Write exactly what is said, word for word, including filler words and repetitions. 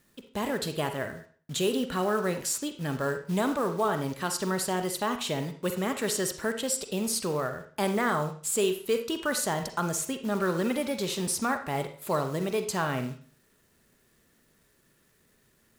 Get better together. J D Power ranks Sleep Number number one in customer satisfaction with mattresses purchased in-store. And now, save fifty percent on the Sleep Number Limited Edition Smart Bed for a limited time.